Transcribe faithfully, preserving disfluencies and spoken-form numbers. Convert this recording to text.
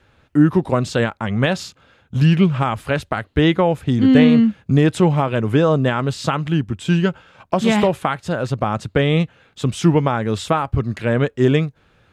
økogrøntsager en masse. Lidl har friskbagt bake-off hele mm. dagen. Netto har renoveret nærmest samtlige butikker. Og så yeah. står Fakta altså bare tilbage som supermarkedets svar på den grimme ælling.